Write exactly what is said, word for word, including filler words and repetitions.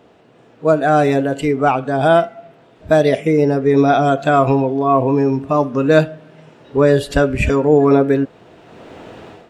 والآية التي بعدها فرحين بما آتاهم الله من فضله ويستبشرون بال